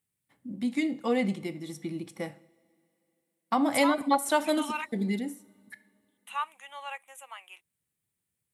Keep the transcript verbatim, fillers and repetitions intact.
Bir gün oraya da gidebiliriz birlikte. Ama en az Tam masrafla gün nasıl olarak çıkabiliriz? tam gün olarak ne zaman gel